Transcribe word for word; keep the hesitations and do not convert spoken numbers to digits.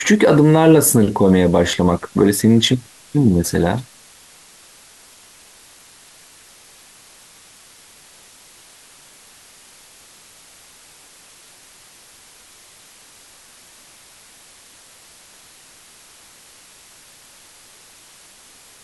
Küçük adımlarla sınır koymaya başlamak. Böyle senin için değil mi mesela?